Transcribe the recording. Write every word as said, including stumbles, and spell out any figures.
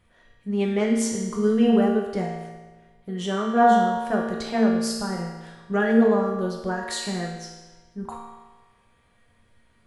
in the immense and gloomy web of death, and Jean Valjean felt the terrible spider running along those black strands, and